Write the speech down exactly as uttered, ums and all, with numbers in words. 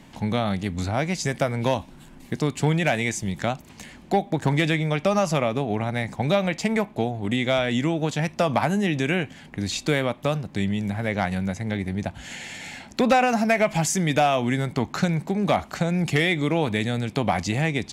건강하게 무사하게 지냈다는 거, 이게 또 좋은 일 아니겠습니까? 꼭 뭐 경제적인 걸 떠나서라도 올 한 해 건강을 챙겼고 우리가 이루고자 했던 많은 일들을 그래도 시도해봤던 또 의미 있는 한 해가 아니었나 생각이 됩니다. 또 다른 한 해가 밝습니다. 우리는 또 큰 꿈과 큰 계획으로 내년을 또 맞이해야겠죠.